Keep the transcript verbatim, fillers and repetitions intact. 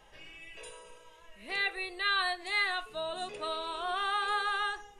Every now and then I fall apart.